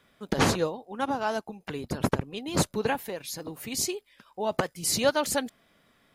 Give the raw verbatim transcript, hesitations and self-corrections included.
L'anotació, una vegada complits els terminis, podrà fer-se d'ofici o a petició del censor.